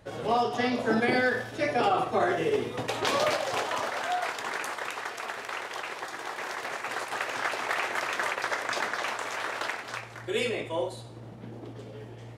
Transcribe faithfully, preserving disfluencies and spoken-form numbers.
Ball change for mayor kickoff party. Good evening, folks.